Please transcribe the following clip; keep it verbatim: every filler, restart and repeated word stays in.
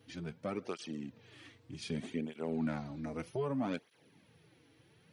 de expertos y, y se generó una, una reforma.